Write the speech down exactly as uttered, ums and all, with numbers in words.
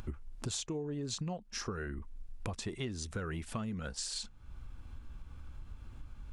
The story is not true, but it is very famous.